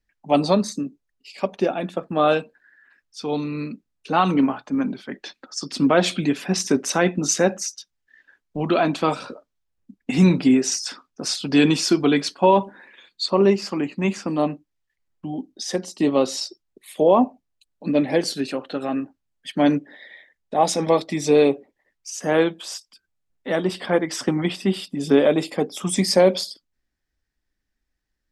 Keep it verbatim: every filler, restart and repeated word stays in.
Aber ansonsten, ich habe dir einfach mal so einen Plan gemacht im Endeffekt, dass du zum Beispiel dir feste Zeiten setzt, wo du einfach hingehst, dass du dir nicht so überlegst, boah, soll ich, soll ich nicht, sondern du setzt dir was vor und dann hältst du dich auch daran. Ich meine, da ist einfach diese Selbstehrlichkeit extrem wichtig, diese Ehrlichkeit zu sich selbst.